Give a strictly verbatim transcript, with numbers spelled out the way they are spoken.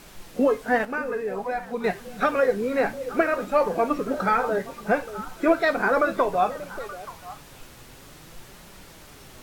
ห่วยแตกมากเลยเนี่ยโรงแรมคุณเนี่ยทำอะไรอย่างนี้เนี่ยไม่รับผิดชอบกับความรู้สึกลูกค้าเลยฮะคิดว่าแก้ปัญหาแล้วมันจะจบเหรอ